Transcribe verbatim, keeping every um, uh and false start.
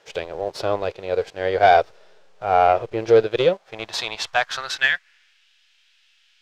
Interesting. It won't sound like any other snare you have. I uh, hope you enjoyed the video. If you need to see any specs on the snare,